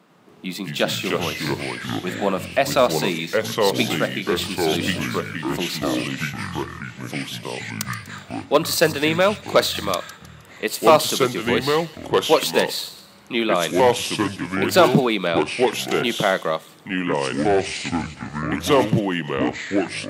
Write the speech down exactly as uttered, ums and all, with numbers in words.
using, using just, your, just voice, your voice with one of S R C's speech recognition solutions. Full stop. Full stop. Want to send an email? Question mark. It's faster with your voice. Email? Watch mark. This. New line. Example email. Watch this. New paragraph. New line. Example email. Watch